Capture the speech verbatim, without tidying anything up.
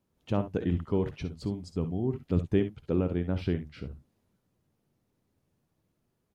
chanta il cor chanzuns d'amur dal temp dalla renaschentscha.